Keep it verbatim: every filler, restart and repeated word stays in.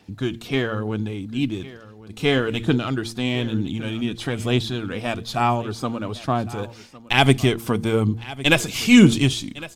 good care when they needed the care, and they couldn't understand, and you know they needed translation, or they had a child or someone that was trying to advocate for them, and that's a huge issue.